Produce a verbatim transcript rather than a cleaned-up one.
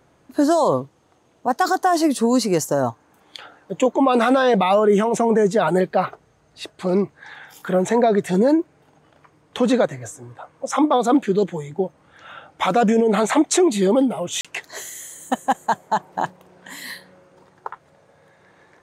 그래서 왔다 갔다 하시기 좋으시겠어요. 조그만 하나의 마을이 형성되지 않을까 싶은 그런 생각이 드는 토지가 되겠습니다. 삼방산 뷰도 보이고 바다 뷰는 한 삼 층 지으면 나올 수 있겠다.